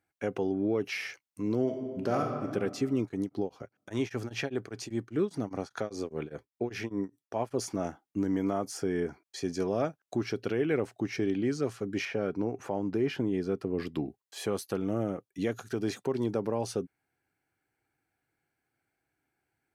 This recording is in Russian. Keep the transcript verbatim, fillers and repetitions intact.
Apple Watch. Ну, да, итеративненько, неплохо. Они еще вначале про ти ви плюс нам рассказывали. Очень пафосно, номинации, все дела. Куча трейлеров, куча релизов обещают. Ну, Foundation я из этого жду. Все остальное... Я как-то до сих пор не добрался...